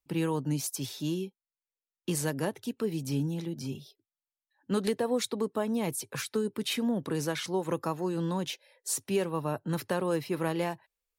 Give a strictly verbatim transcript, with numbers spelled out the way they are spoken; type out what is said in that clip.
природной стихии и загадки поведения людей. Но для того, чтобы понять, что и почему произошло в роковую ночь с первого на второе февраля